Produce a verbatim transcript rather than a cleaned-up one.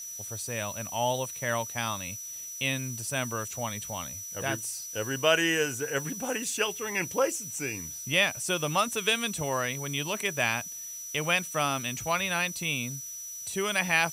for sale in all of Carroll County in December of twenty twenty. Every, That's everybody is everybody's sheltering in place, it seems. Yeah, so the months of inventory, when you look at that, it went from in twenty nineteen two and a half